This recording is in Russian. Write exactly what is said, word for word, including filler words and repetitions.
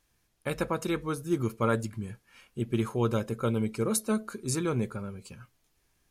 Это потребует сдвига в парадигме и перехода от экономики роста к «зеленой» экономике.